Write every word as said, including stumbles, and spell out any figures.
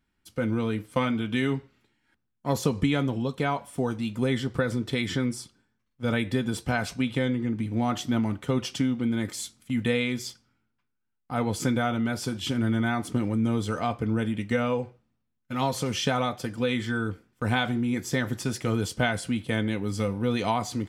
It's been really fun to do. Also, be on the lookout for the Glacier presentations that I did this past weekend. You're going to be launching them on CoachTube in the next few days. I will send out a message and an announcement when those are up and ready to go. And also shout out to Glacier for having me at San Francisco this past weekend. It was a really awesome